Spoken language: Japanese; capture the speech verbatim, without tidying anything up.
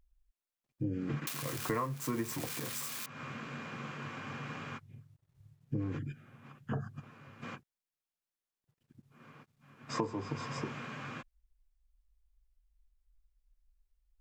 うん、グランツーリスモってやつ。うん。そうそうそうそうそう。